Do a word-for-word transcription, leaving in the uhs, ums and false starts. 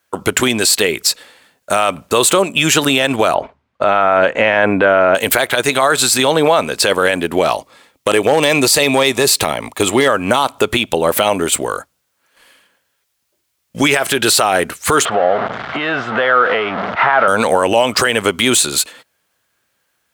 between the states. Uh, those don't usually end well. Uh, and uh, in fact, I think ours is the only one that's ever ended well. But it won't end the same way this time, because we are not the people our founders were. We have to decide, first of all, is there a pattern or a long train of abuses